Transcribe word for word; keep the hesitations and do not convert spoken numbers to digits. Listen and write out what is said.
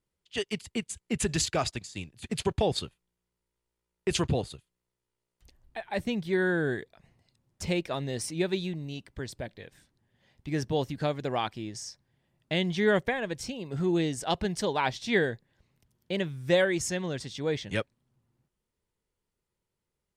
it's it's it's a disgusting scene. It's, it's repulsive. It's repulsive. I think your take on this, you have a unique perspective because both you cover the Rockies and you're a fan of a team who is, up until last year, in a very similar situation. Yep.